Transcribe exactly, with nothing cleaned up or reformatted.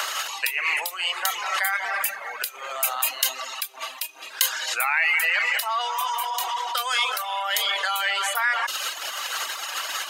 tìm vui khắp các nẻo đường. Dài đêm thâu tôi ngồi đời sáng.